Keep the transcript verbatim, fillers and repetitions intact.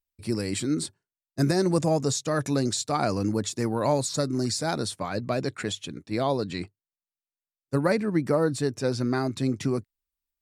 and then with all the startling style in which they were all suddenly satisfied by the Christian theology. The writer regards it as amounting to a